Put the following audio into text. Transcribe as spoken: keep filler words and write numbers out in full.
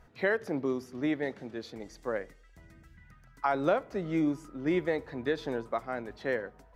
Keratin Boost Leave-In Conditioning Spray. I love to use leave-in conditioners behind the chair